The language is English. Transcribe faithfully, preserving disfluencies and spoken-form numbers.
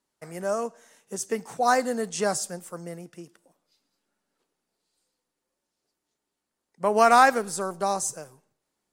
You know, it's been quite an adjustment for many people. But what I've observed also